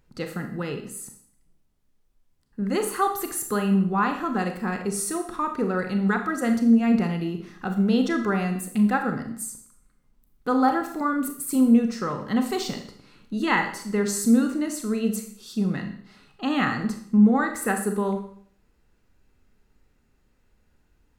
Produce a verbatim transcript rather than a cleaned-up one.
different ways. This helps explain why Helvetica is so popular in representing the identity of major brands and governments. The letter forms seem neutral and efficient, yet their smoothness reads human and more accessible